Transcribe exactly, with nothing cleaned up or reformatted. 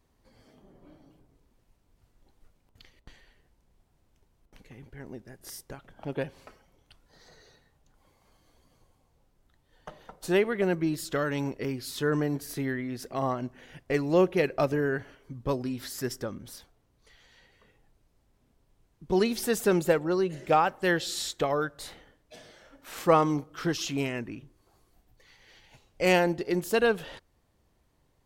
Okay, apparently that's stuck. Okay. Today we're going to be starting a sermon series on a look at other belief systems. Belief systems that really got their start from Christianity. And instead of